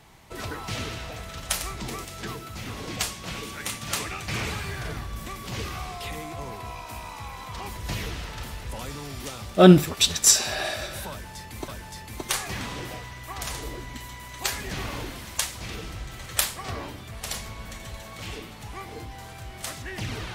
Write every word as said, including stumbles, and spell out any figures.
Unfortunate.